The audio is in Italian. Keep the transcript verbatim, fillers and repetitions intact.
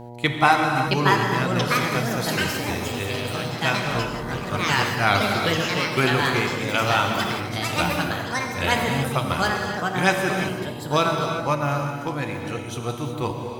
che parla di Bologna, adesso questa sera, intanto ricordarci quello che eravamo, eh, infamati. Grazie a tutti, buona, buona pomeriggio e soprattutto